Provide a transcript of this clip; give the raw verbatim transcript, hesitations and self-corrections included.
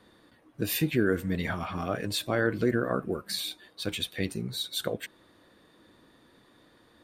The figure of Minnehaha inspired later artworks, such as paintings, sculpture.